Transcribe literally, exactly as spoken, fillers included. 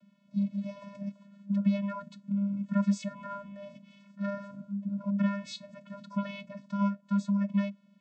i dobijanje od profesionalne obranice, dakle od kolega. To, to su uvijek naj